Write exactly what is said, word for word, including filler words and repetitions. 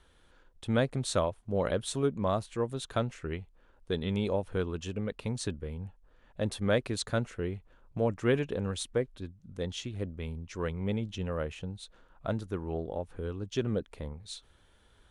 To make himself more absolute master of his country than any of her legitimate kings had been, and to make his country more dreaded and respected than she had been during many generations under the rule of her legitimate kings.